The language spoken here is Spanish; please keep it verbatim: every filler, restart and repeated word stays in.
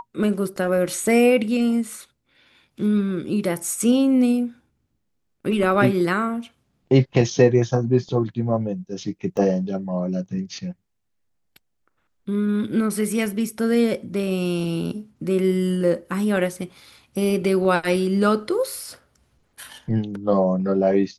Me gusta ver series, mm, ir al cine, ir a ¿Y, bailar. y qué series has visto últimamente así que te hayan llamado la atención? Mm, no sé si has visto de, de, del, ay, ahora sé, eh, de White Lotus. No, no la he visto.